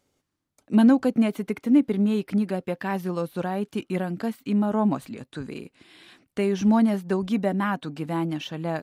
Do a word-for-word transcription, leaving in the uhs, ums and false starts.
Manau, kad neatsitiktinai pirmieji knygą apie Kazį Lozuraitį į rankas ima Romos lietuviai. Tai žmonės daugybę metų gyvenę šalia